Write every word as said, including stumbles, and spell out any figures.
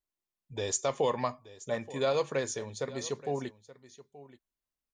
De esta forma, la entidad ofrece un servicio público